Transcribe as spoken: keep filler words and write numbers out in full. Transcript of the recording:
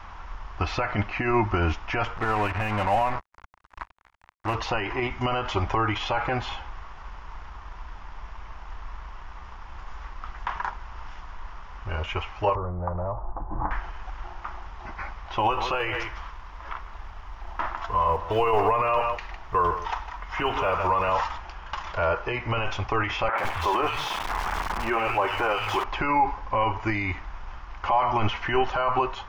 The second cube is just barely hanging on. Let's say eight minutes and thirty seconds. Yeah, it's just fluttering there now. So let's say uh, boil run out, or fuel tab run out at eight minutes and thirty seconds. So this unit like this with two of the Coghlan's fuel tablets